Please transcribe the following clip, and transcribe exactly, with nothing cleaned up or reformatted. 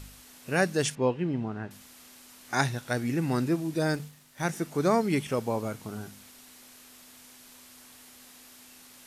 ردش باقی میماند. اهل قبیله مانده بودند حرف کدام یک را باور کنند.